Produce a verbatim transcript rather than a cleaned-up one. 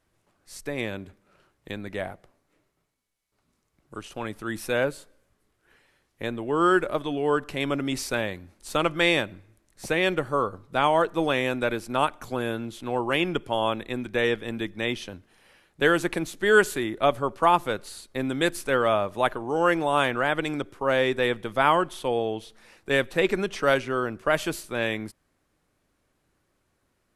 stand in the gap. Verse twenty-three says, "And the word of the Lord came unto me, saying, Son of man, say unto her, Thou art the land that is not cleansed, nor rained upon in the day of indignation. There is a conspiracy of her prophets in the midst thereof, like a roaring lion ravening the prey. They have devoured souls. They have taken the treasure and precious things.